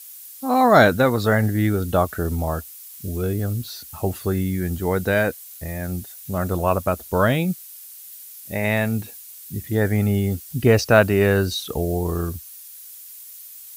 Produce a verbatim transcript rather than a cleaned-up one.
Alright, that was our interview with Doctor Mark Williams. Hopefully you enjoyed that and learned a lot about the brain. And if you have any guest ideas or